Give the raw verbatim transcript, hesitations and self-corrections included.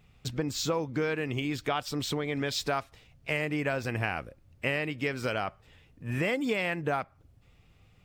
has been so good, and he's got some swing and miss stuff, and he doesn't have it, and he gives it up. Then you end up